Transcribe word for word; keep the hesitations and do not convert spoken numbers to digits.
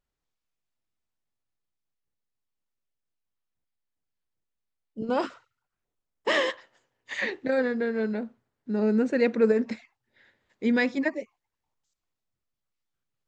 No, no, no, no, no, no. No, no sería prudente. Imagínate.